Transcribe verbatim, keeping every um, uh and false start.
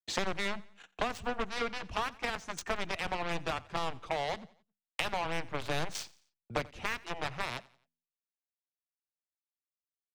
See what I mean? Plus, we'll review a new podcast that's coming to M R N dot com called M R N Presents The Cat in the Hat.